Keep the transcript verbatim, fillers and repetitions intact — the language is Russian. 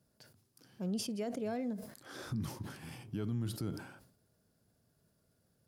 Они сидят реально. Ну, я думаю, что